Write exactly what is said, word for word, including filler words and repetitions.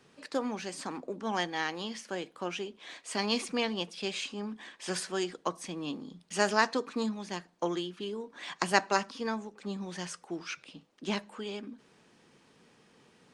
K tomu, že som ubolená nie v svojej koži, sa nesmierne teším zo svojich ocenení. Za zlatú knihu za Olíviu a za platinovú knihu za skúšky. Ďakujem.